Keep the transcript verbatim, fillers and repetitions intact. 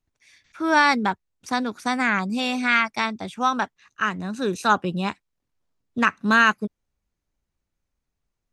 เพื่อนแบบสนุกสนานเฮฮากันแต่ช่วงแบบอ่านหนังสือสอบอย่างเงี้ยหนักมากคุณ